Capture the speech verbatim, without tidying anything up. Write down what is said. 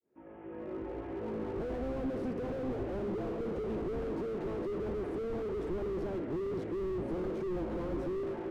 Hello, Mister Dunham, and welcome to the Grand Tour Concert number four. This one is our green screen virtual concert.